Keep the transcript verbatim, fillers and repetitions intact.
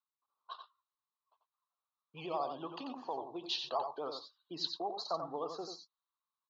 You are looking for witch doctors, he spoke some verses.